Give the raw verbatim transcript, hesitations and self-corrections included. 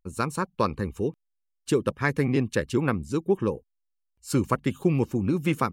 giám sát toàn thành phố, triệu tập hai thanh niên trẻ chiếu nằm giữa quốc lộ, xử phạt kịch khung một phụ nữ vi phạm